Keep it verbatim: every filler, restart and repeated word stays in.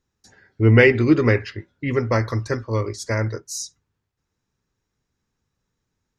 remained rudimentary even by contemporary standards.